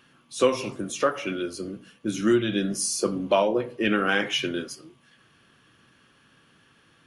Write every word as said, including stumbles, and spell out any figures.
Social constructionism is rooted in symbolic interactionism.